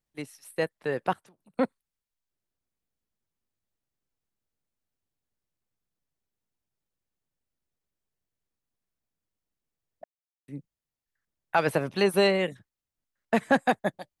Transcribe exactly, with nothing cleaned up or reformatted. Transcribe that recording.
les sucettes euh, partout. Ah ben ça fait plaisir.